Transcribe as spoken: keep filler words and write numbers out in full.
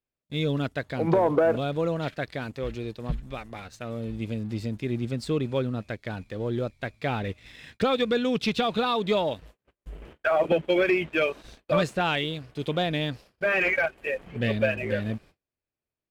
Io un attaccante, un bomber. Volevo un attaccante oggi, ho detto ma basta di, di sentire i difensori, voglio un attaccante, voglio attaccare. Claudio Bellucci, ciao Claudio. Ciao, buon pomeriggio. Come stai? Tutto bene? Bene, grazie. Tutto bene, bene, bene. Grazie.